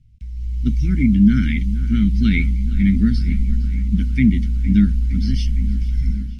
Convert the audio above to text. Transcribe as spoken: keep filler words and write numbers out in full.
The party denied foul play and aggressively defended their position.